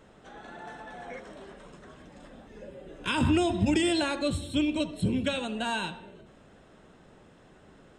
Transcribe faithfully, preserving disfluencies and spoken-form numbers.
आफ्नो बुढी लाको सुनको झुम्का भन्दा